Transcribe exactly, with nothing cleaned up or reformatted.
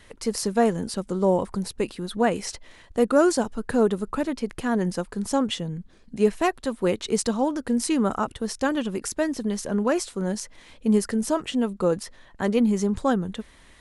active surveillance of the law of conspicuous waste, there grows up a code of accredited canons of consumption, the effect of which is to hold the consumer up to a standard of expensiveness and wastefulness in his consumption of goods and in his employment of